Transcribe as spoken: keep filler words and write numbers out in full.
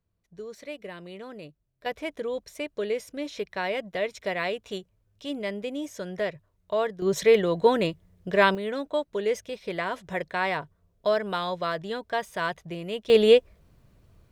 दूसरे ग्रामीणों ने, कथित रूप से पुलिस में शिकायत दर्ज कराई थी, कि नंदिनी सुंदर, और दूसरे लोगों ने, ग्रामीणों को पुलिस के खिलाफ भड़काया, और माओवादियों का साथ देने के लिए